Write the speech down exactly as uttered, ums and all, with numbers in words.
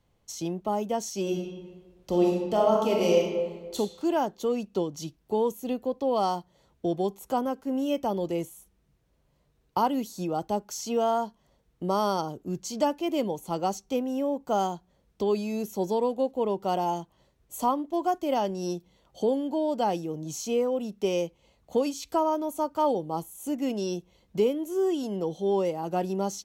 心配だし、といったわけで、ちょくらちょいと実行することはおぼつかなく見えたのです。ある日私は、まあ、うちだけでも探してみようか、というそぞろ心から、散歩がてらに本郷台を西へ降りて、小石川の坂をまっすぐに伝通院の方へ上がりました。